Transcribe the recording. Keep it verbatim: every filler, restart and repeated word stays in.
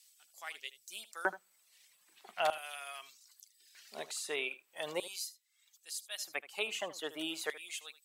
quite a bit deeper. Um, let's see, and these, the specifications of these are usually